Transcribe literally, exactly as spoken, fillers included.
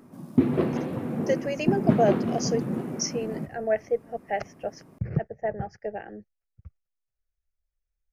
Dydw i ddim yn gwybod os wyt ti'n amwerthu popeth dros y bythefnos gyfan.